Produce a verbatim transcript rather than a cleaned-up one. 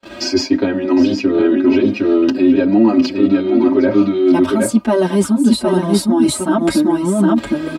C'est, c'est quand même une envie que, que j'ai, que, et également un petit peu également de colère. De, la de principale colère. raison de ce renoncement est simple, est simple.